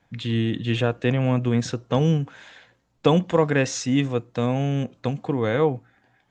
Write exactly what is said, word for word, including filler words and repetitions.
de, de já terem uma doença tão, tão progressiva, tão, tão cruel,